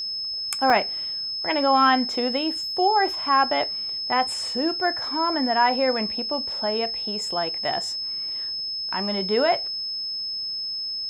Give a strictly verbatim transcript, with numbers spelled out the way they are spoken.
All right, we're gonna go on to the fourth habit that's super common that I hear when people play a piece like this. I'm gonna do it.